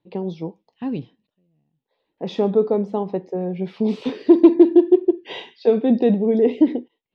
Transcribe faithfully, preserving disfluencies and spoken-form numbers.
quinze jours. Ah oui. Ah, je suis un peu comme ça en fait, heu, je fonce. Je suis un peu une tête brûlée.